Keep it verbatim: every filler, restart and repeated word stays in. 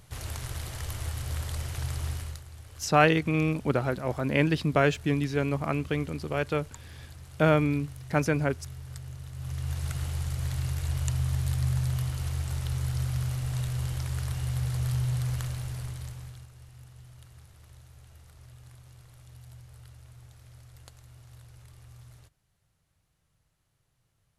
zeigen oder halt auch an ähnlichen Beispielen, die sie dann noch anbringt und so weiter, ähm, kann sie dann halt